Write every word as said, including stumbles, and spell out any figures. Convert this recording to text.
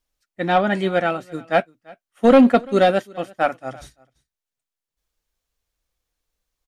que anaven a alliberar la ciutat, foren capturades pels tàrtars.